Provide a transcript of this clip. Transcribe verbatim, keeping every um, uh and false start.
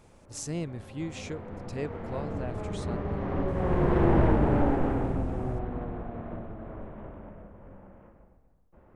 The same if you shook the tablecloth after sundown.